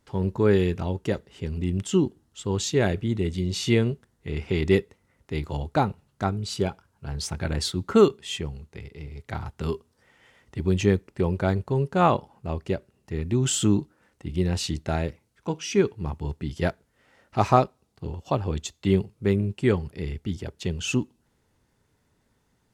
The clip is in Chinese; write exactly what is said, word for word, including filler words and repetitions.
通过老杰杏林子所写的《美丽人生》的系列第五讲，感谢，咱三个来思考上帝的教导。伫本书中间讲到，老杰的女婿伫囡仔时代国小嘛无毕业，学校就发予一张勉强的毕业证书。